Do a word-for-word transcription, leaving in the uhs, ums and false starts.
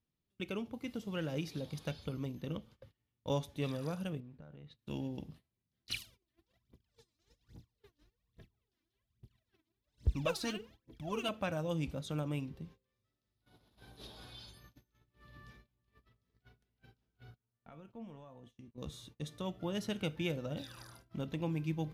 explicar un poquito sobre la isla que está actualmente, ¿no? Hostia, me va a reventar esto. Va a ser purga paradójica solamente. A ver cómo lo hago, chicos. Esto puede ser que pierda, ¿eh? No tengo mi equipo